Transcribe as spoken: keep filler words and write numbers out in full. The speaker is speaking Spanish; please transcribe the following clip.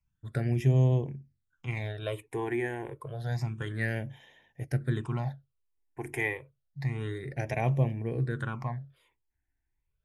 Me gusta mucho eh, la historia, cómo se desempeña estas películas, porque te atrapan, bro, te atrapan.